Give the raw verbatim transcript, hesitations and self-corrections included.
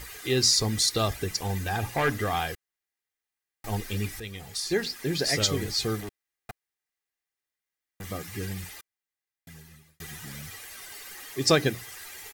is some stuff that's on that hard drive on anything else. There's there's actually so, a server about getting. It's like a